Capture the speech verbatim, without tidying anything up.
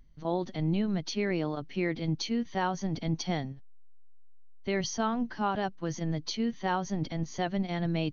Old and new material appeared in two thousand ten. Their song Caught Up was in the two thousand seven anime